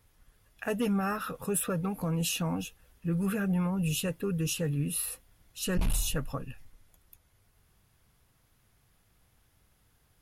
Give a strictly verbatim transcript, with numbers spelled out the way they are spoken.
Adhémar reçoit donc en échange le gouvernement du château de Chalus, Chalus-Chabrol.